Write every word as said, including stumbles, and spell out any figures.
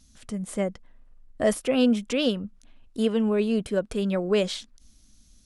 laughed and said, "A strange dream, even were you to obtain your wish."